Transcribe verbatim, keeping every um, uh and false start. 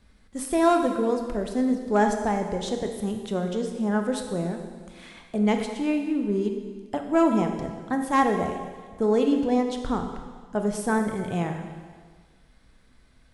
The sale of the girl's person is blessed by a bishop at Saint George's, Hanover Square. And next year you read, at Roehampton, on Saturday, the Lady Blanche Pump, of a son and heir.